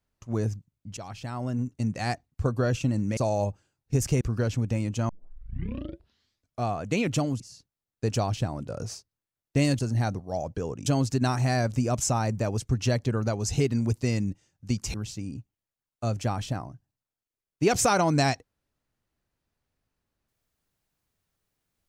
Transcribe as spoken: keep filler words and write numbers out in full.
with Josh Allen in that progression and saw his K progression with Daniel Jones. Uh, Daniel Jones that Josh Allen does. Daniel doesn't have the raw ability. Jones did not have the upside that was projected or that was hidden within the accuracy of Josh Allen. The upside on that